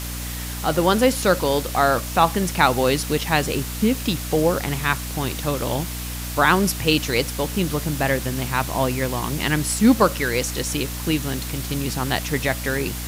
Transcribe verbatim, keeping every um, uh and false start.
Uh, the ones I circled are Falcons Cowboys, which has a fifty-four and a half point total. Browns Patriots, both teams looking better than they have all year long. And I'm super curious to see if Cleveland continues on that trajectory